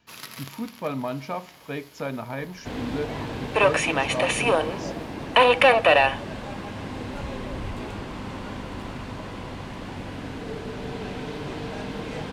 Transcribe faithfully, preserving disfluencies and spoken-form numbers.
Die Footballmannschaft trägt seine Heimspiele. Próxima estación, Alcántara.